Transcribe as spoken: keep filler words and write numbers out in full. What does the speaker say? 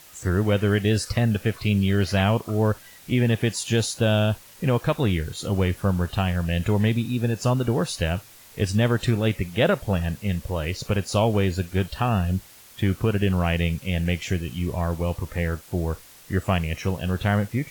through, whether it is ten to fifteen years out, or even if it's just, uh, you know, a couple of years away from retirement, or maybe even it's on the doorstep. It's never too late to get a plan in place, but it's always a good time to put it in writing and make sure that you are well prepared for your financial and retirement future.